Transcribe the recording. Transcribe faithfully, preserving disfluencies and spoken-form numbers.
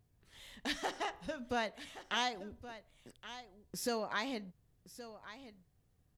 but I, but I, so I had, so I had